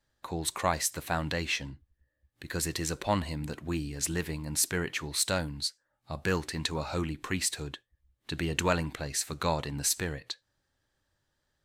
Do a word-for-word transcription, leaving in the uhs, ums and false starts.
calls Christ the foundation, because it is upon him that we, as living and spiritual stones, are built into a holy priesthood, to be a dwelling place for God in the Spirit.